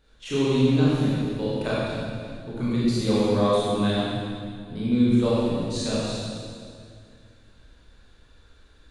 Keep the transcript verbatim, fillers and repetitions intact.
Surely nothing, thought the captain, will convince the old rascal now, and he moved off in disgust.